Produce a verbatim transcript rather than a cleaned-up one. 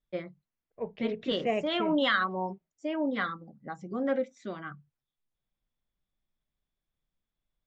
Ok, più Perché se secche. uniamo, se uniamo la seconda persona